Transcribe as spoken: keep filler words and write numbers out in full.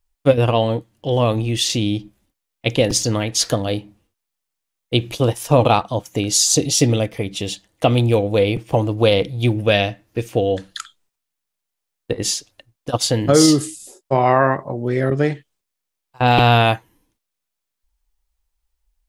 further along, along you see against the night sky a plethora of these similar creatures coming your way from the where you were before. There's dozens. How far away are they? Uh,